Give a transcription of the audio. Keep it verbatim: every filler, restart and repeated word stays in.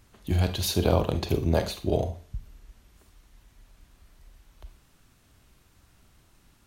You had to sit out until the next war.